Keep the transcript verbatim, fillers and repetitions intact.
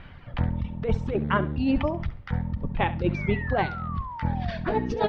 They sing I'm evil, but Pat makes me glad.